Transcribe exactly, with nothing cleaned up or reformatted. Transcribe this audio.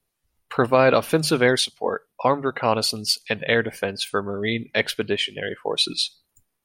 Provide offensive air support, armed reconnaissance, and air defense for Marine Expeditionary Forces.